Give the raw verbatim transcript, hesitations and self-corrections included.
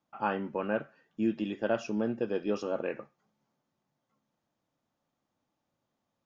a imponer y utilizará su mente de dios guerrero.